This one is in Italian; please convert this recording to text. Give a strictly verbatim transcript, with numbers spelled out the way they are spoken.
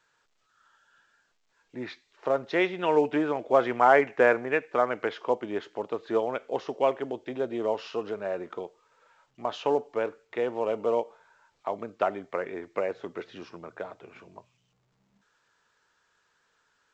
Gli francesi non lo utilizzano quasi mai il termine, tranne per scopi di esportazione o su qualche bottiglia di rosso generico, ma solo perché vorrebbero aumentare il, pre il prezzo, il prestigio sul mercato, insomma.